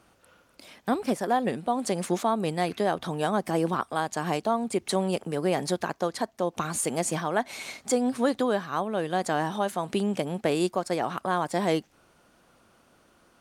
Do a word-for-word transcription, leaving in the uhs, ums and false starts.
咁其實咧，聯邦政府方面咧，亦都有同樣嘅計劃啦，就係當接種疫苗嘅人數達到七到八成嘅時候咧，政府亦都會考慮咧，就係開放邊境俾國際遊客啦，或者係